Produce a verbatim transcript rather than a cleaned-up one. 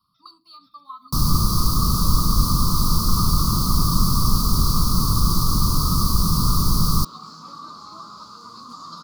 มึงเตรียมตัวมึง